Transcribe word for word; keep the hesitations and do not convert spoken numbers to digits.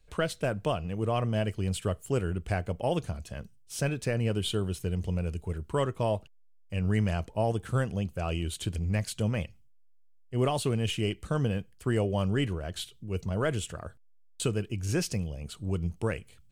pressed that button, it would automatically instruct Flitter to pack up all the content, send it to any other service that implemented the Quitter protocol, and remap all the current link values to the next domain. It would also initiate permanent three oh one redirects with my registrar so that existing links wouldn't break.